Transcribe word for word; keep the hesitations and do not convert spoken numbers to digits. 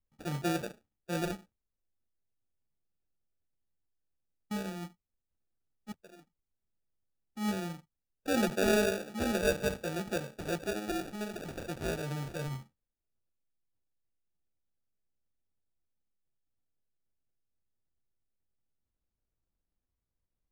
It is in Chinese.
更多的呃嗯嗯真的真的真的真的真的真的真的